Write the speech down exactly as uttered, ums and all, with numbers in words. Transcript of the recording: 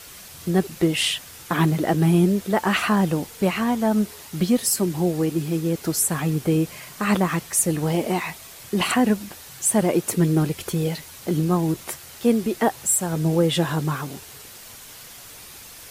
نبش عن الأمان لقى حاله بعالم بيرسم هو نهاياته السعيدة على عكس الواقع. الحرب سرقت منه الكتير، الموت كان بأقسى مواجهة معه.